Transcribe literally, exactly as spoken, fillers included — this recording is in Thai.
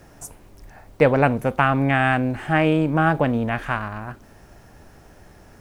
เดี๋ยววันหลังจะตามงานให้มากกว่านี้นะคะ